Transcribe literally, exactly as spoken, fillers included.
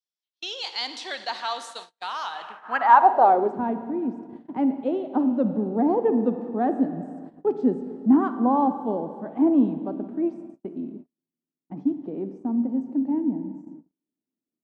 He entered the house of God when Abiathar was high priest and ate of the bread of the presence, which is not lawful for any but the priests to eat. And he gave some to his companions.